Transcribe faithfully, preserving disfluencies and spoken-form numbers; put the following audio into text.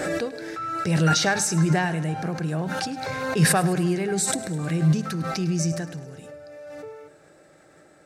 per lasciarsi guidare dai propri occhi e favorire lo stupore di tutti i visitatori.